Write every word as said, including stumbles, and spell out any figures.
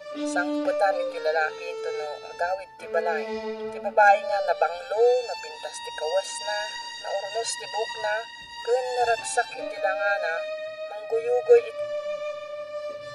Sang putarin ti lalaki ito no agawid ti balay. Ti babae nga nabanglo, napintas ti kawas na, naurnos ti buk na, kun naragsak iti langana, mangguyugoy iti